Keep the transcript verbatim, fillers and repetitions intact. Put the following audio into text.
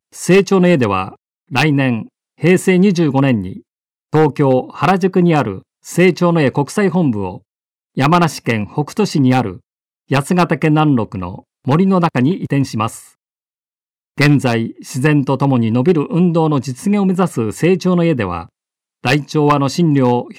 成長の家では来年へいせいにじゅうごねんに東京原宿にある成長の家国際本部を山梨県北杜市にある八ヶ岳南麓の森の中に移転します。現在、自然とともに伸びる運動の実現を目指す成長の家では、大調和の診療、